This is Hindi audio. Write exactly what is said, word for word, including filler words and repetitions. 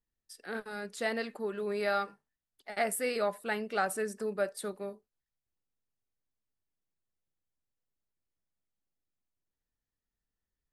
चैनल खोलूं या ऐसे ही ऑफलाइन क्लासेस दूं बच्चों को।